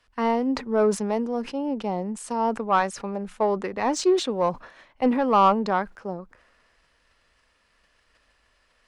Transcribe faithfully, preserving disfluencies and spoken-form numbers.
And Rosamond, looking again, saw the wise woman folded, as usual, in her long dark cloak.